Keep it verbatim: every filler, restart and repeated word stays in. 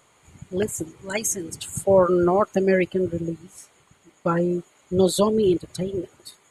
Licensed for North American release by Nozomi Entertainment.